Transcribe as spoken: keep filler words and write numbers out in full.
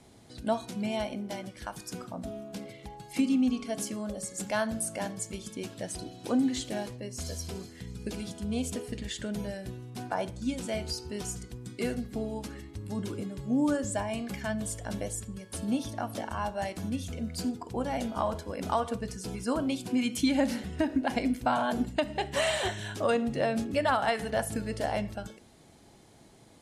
noch mehr in deine Kraft zu kommen. Für die Meditation ist es ganz, ganz wichtig, dass du ungestört bist, dass du wirklich die nächste Viertelstunde bei dir selbst bist, irgendwo, wo du in Ruhe sein kannst, am besten jetzt nicht auf der Arbeit, nicht im Zug oder im Auto. Im Auto bitte sowieso nicht meditieren beim Fahren. Und ähm, genau, also dass du bitte einfach